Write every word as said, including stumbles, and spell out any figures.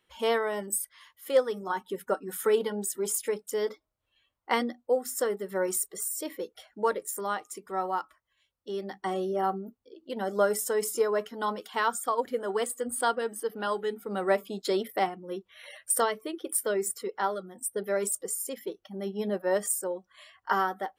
parents, feeling like you've got your freedoms restricted, and also the very specific, what it's like to grow up in a, um, you know, low socioeconomic household in the western suburbs of Melbourne from a refugee family. So I think it's those two elements, the very specific and the universal, uh, that